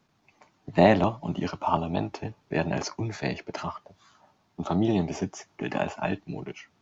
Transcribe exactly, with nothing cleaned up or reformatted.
Wähler und ihre Parlamente werden als unfähig betrachtet, und Familienbesitz gilt als altmodisch.